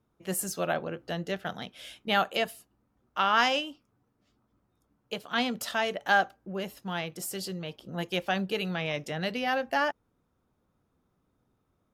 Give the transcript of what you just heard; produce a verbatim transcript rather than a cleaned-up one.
this is what I would have done differently. Now, if I, if I am tied up with my decision making, like if I'm getting my identity out of that,